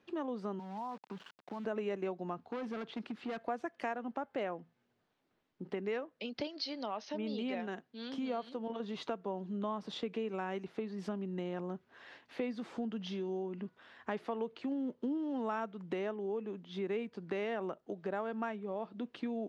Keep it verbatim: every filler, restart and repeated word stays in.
ela usando um óculos, quando ela ia ler alguma coisa, ela tinha que enfiar quase a cara no papel. Entendeu? Entendi, nossa Menina, amiga. Menina, uhum. Que oftalmologista bom. Nossa, cheguei lá, ele fez o exame nela, fez o fundo de olho, aí falou que um, um lado dela, o olho direito dela, o grau é maior do que o,